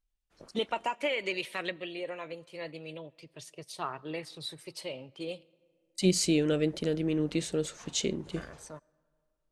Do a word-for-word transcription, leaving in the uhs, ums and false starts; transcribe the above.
Le patate devi farle bollire una ventina di minuti per schiacciarle, sono sufficienti? Sì, sì, una ventina di minuti sono sufficienti. Ah, insomma.